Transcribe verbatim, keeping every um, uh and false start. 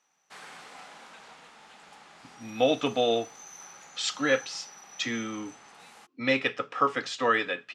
multiple scripts to make it the perfect story that